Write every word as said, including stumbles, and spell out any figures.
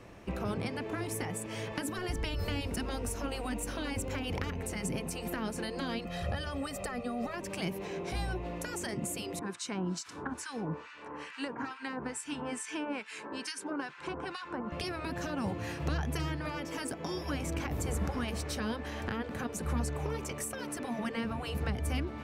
in the process, as well as being named amongst Hollywood's highest paid actors in two thousand nine, along with Daniel Radcliffe, who doesn't seem to have changed at all. Look how nervous he is here. You just want to pick him up and give him a cuddle. But Dan Rad has always kept his boyish charm and comes across quite excitable whenever we've met him.